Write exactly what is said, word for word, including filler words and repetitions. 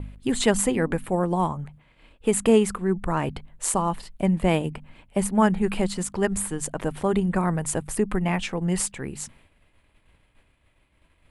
You shall see her before long." His gaze grew bright, soft, and vague, as one who catches glimpses of the floating garments of supernatural mysteries.